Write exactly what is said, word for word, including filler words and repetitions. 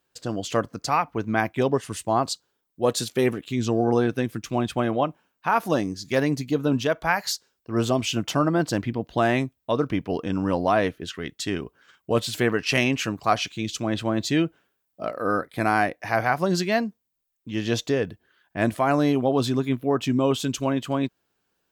And we'll start at the top with Matt Gilbert's response. What's his favorite Kings of War related thing for twenty twenty-one? Halflings, getting to give them jetpacks, the resumption of tournaments, and people playing other people in real life is great too. What's his favorite change from Clash of Kings twenty twenty-two? Uh, or can I have halflings again? You just did. And finally, what was he looking forward to most in twenty twenty?